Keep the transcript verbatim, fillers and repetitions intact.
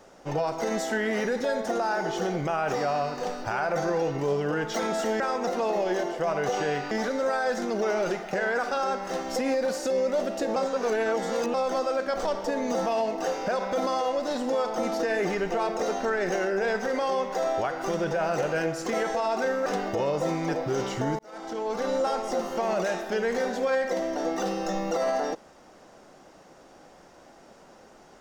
Watling Street, a gentle Irishman, mighty odd, had a brogue both rich and sweet. Down the floor you trod her shake, in the rise in the world he carried a heart. See it a son of a tip on the wheels, and love of the liquor pot him was born. Help him on with his work each day, he'd a drop of the crater every morn. Whack for the down and dance to your partner, wasn't it the truth? I told you lots of fun at Finnegan's Wake.